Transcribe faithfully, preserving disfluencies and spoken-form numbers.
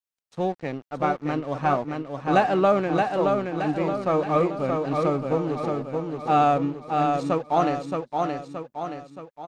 talking about talking mental about health, mental health, let alone and let alone and let being so open and so vulnerable, so vulnerable, um, um, so honest, so honest, so honest, so honest.